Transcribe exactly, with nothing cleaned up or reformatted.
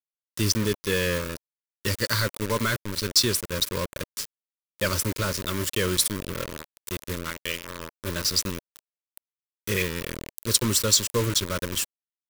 det er sådan lidt, øh, jeg har kunne godt mærke på mig selv tirsdag, da jeg stod op, at jeg var sådan klar til, at nu skal jeg ud i studiet, og det er en lang dag. Men altså sådan, øh, jeg tror, min største skuffelse var, da vi